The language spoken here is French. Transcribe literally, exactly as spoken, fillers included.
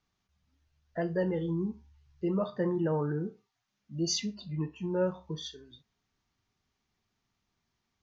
Alda Merini est morte à Milan le des suites d'une tumeur osseuse.